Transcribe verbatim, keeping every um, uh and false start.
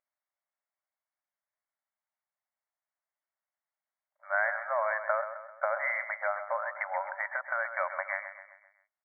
Đấy đúng rồi, tớ, tớ thì bình thường tôi chỉ uống thế tươi tươi kiểu mình ấy.